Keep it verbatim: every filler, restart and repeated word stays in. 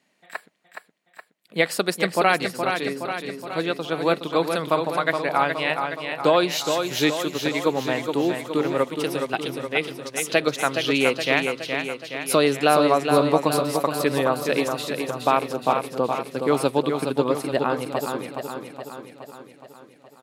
Jak sobie z tym poradzić? Znaczy, znaczy, chodzi o to, że w Where to Go chcemy wam pomagać realnie dojść w życiu do takiego momentu, w którym robicie coś dla innych, z czegoś tam żyjecie, co jest dla was głęboko satysfakcjonujące i jesteście bardzo, bardzo dobrze. Takiego zawodu, który do was idealnie pasuje.